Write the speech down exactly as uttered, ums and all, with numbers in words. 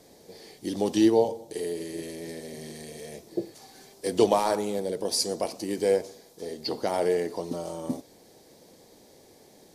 Il motivo è, è domani e nelle prossime partite è giocare con